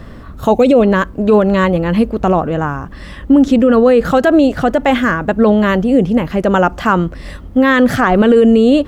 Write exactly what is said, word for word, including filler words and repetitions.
เขาก็โยนนะโยนงานอย่างนั้นให้กูตลอดเวลามึงคิดดูนะเว้ยเขาจะมีเขาจะไปหาแบบโรงงานที่อื่นที่ไหนใครจะมารับทำงานขายมะรืนนี้